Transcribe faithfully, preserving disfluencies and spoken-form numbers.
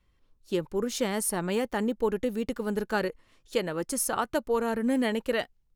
என் புருஷன் செமையா தண்ணி போட்டுட்டு வீட்டுக்கு வந்திருக்காரு, என்ன வச்சு சாத்த போறாருன்னு நினைக்கிறேன்.